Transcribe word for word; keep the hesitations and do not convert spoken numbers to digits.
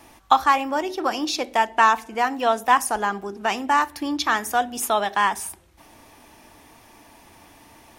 آخرین باری که با این شدت برف دیدم یازده سالم بود و این برف تو این چند سال بی سابقه است.